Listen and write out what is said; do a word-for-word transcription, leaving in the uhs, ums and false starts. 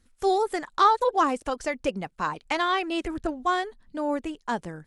Fools and otherwise folks are dignified, and I'm neither the one nor the other.